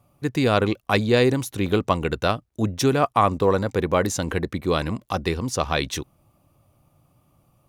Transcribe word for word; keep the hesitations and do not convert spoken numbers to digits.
രണ്ടായിരത്തിയാറിൽ അയ്യായിരം സ്ത്രീകൾ പങ്കെടുത്ത ഉജ്ജ്വല ആന്ദോളന പരിപാടി സംഘടിപ്പിക്കുവാനും അദ്ദേഹം സഹായിച്ചു.